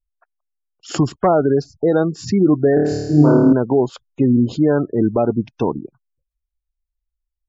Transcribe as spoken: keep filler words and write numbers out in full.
Sus padres eran Cyril Best y Marina Goss, que dirigían el Bar Victoria.